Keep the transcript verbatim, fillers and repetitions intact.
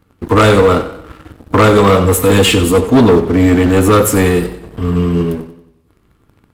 правила, правила настоящих законов при реализации